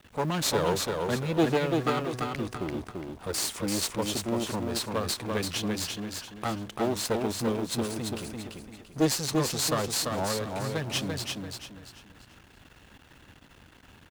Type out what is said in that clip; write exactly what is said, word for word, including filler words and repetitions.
For myself, I needed a man of the people, as free as possible from his class conventions and all settled modes of thinking. This is not a side-side conventions.